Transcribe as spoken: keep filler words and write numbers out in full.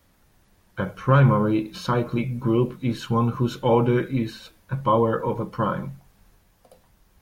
A primary cyclic group is one whose order is a power of a prime.